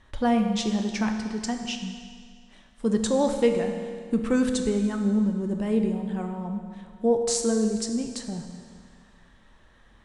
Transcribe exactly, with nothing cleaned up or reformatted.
Plain she had attracted attention, for the tall figure, who proved to be a young woman with a baby on her arm, walked slowly to meet her.